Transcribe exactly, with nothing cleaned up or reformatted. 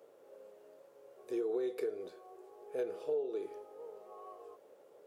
the awakened and holy